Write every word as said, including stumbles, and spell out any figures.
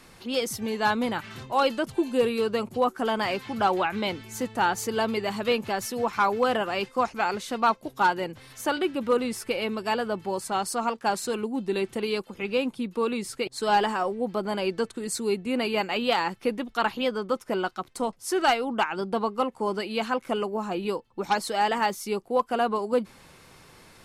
iyo ismiidaamina oo ay dad ku geeriyoodeen kuwa kalena ay ku dhaawacmeen. Si taasi la mid ah habeenkaasi waxaa weerar ay kooxda al-shabaab ku qaadeen saldhigga booliiska ee magaalada Boosaaso halkaasoo lagu dilay taliye ku-xigeenkii booliiska. su'aalaha ugu badan ay dadku isweydiinayaan ayaa ah kadib qaraxyada dadka la qabto sida ay u dhacdo dabagalkooda iyo halka lagu hayo. waxaa su'aalahaasi kuwa kaleba uga